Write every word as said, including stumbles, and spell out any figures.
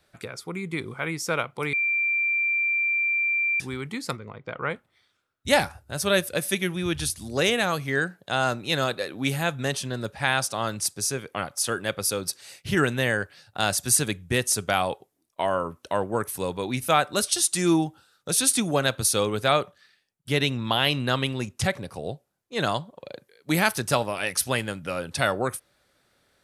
podcast? What do you do? How do you set up? What do you... We would do something like that, right? Yeah, that's what I, I figured we would just lay it out here. Um, you know, we have mentioned in the past on specific, or not certain episodes here and there, uh, specific bits about our our workflow. But we thought let's just do let's just do one episode without getting mind-numbingly technical. You know, we have to tell them, explain them the entire workflow.